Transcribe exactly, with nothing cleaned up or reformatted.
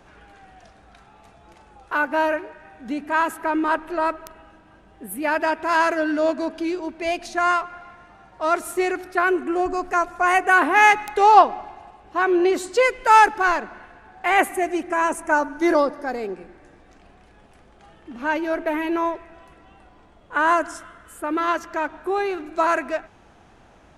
अगर विकास का मतलब ज्यादातर लोगों की उपेक्षा और सिर्फ चंद लोगों का फायदा है तो हम निश्चित तौर पर ऐसे विकास का विरोध करेंगे। भाइयों और बहनों, आज समाज का कोई वर्ग